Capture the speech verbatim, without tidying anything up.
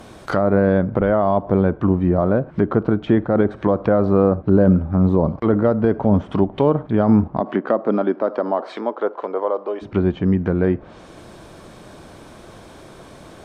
care preia apele pluviale de către cei care exploatează lemn în zonă. Legat de constructor, i-am aplicat penalitatea maximă, cred că undeva la douăsprezece mii de lei